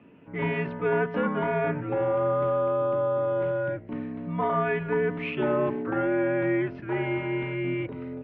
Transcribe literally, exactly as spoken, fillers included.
is better than life. My lips shall praise thee.